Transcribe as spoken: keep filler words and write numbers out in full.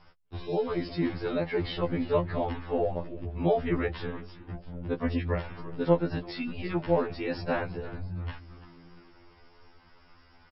Always choose electric shopping dot com for Morphy Richards, the British brand that offers a two-year warranty as standard.